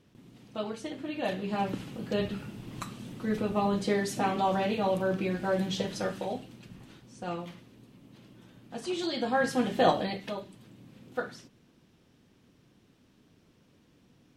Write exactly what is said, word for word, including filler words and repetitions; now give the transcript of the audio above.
But we're sitting pretty good. We have a good group of volunteers found already. All of our beer garden shifts are full. So that's usually the hardest one to fill, and it filled first.